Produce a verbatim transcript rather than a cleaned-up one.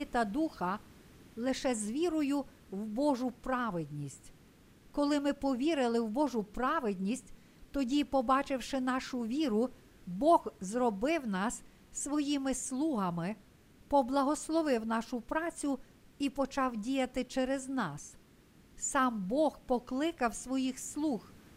та духа лише з вірою в Божу праведність. Коли ми повірили в Божу праведність, тоді, побачивши нашу віру, Бог зробив нас своїми слугами, поблагословив нашу працю і почав діяти через нас. Сам Бог покликав своїх слуг